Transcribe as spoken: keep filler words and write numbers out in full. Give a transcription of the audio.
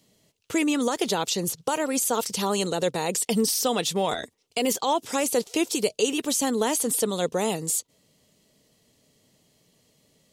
premium luggage options, buttery soft Italian leather bags, and so much more. And is all priced at fifty to eighty percent less than similar brands.